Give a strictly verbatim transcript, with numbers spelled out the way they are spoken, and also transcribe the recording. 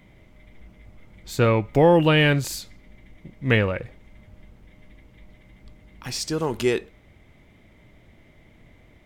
So, Borderlands Melee. I still don't get...